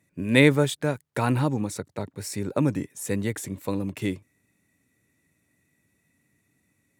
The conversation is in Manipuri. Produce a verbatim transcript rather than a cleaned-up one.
ꯅꯦꯚꯁꯇ ꯀꯟꯍꯕꯨ ꯃꯁꯛ ꯇꯥꯛꯄ ꯁꯤꯜ ꯑꯃꯗꯤ ꯁꯦꯟꯌꯦꯛꯁꯤꯡ ꯐꯪꯂꯝꯈꯤ꯫